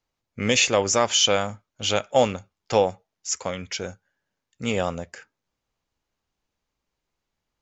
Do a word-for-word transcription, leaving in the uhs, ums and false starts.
Myślał zawsze, że on to skończy, nie Janek.